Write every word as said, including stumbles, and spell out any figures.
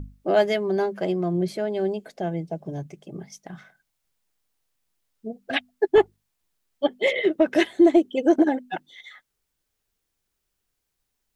うわ、でもなんか今無性にお肉食べたくなってきました。わかわからないけど、なんか、